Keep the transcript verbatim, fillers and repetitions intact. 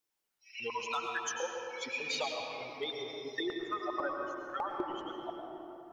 Nonostante ciò, si pensava che un mezzo di potenza avrebbe superato gli spettacoli.